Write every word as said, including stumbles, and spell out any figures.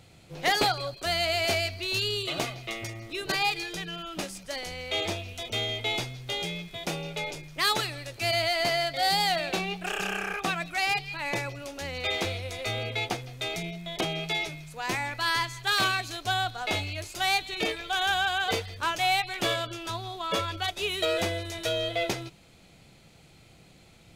Hello, baby, you made a little mistake. Now we're together, what a great pair we'll make. Swear by stars above, I'll be a slave to your love. I'll never love no one but you.